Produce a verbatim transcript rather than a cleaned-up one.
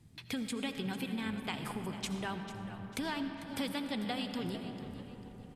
Thường trú Đài Tiếng nói Việt Nam tại khu vực Trung Đông. Thưa anh, thời gian gần đây Thổ Nhĩ